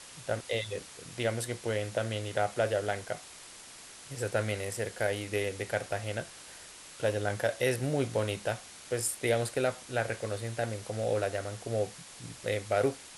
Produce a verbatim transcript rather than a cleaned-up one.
Tam- eh, digamos que pueden también ir a Playa Blanca. Esa también es cerca ahí de, de Cartagena. Playa Blanca es muy bonita. Pues digamos que la, la reconocen también como, o la llaman como eh, Barú.